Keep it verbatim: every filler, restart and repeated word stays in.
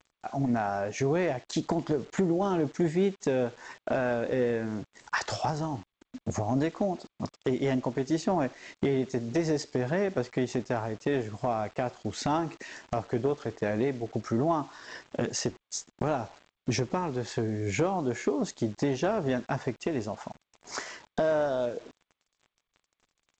on a joué à qui compte le plus loin, le plus vite, euh, euh, à trois ans. Vous vous rendez compte? Et, et à une compétition, et, et il était désespéré parce qu'il s'était arrêté, je crois, à quatre ou cinq, alors que d'autres étaient allés beaucoup plus loin. Euh, c'est, voilà, je parle de ce genre de choses qui déjà viennent affecter les enfants. Euh,